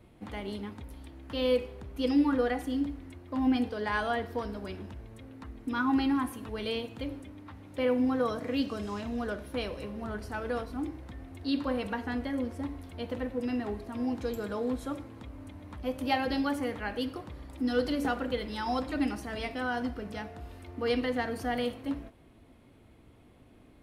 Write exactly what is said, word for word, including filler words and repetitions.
nectarina, que tiene un olor así como mentolado al fondo. Bueno, más o menos así huele este, pero un olor rico, no es un olor feo, es un olor sabroso y pues es bastante dulce. Este perfume me gusta mucho, yo lo uso. Este ya lo tengo hace ratico, no lo he utilizado porque tenía otro que no se había acabado y pues ya voy a empezar a usar este.